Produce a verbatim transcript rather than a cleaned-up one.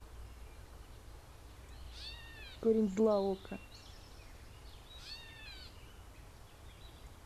корень зла okko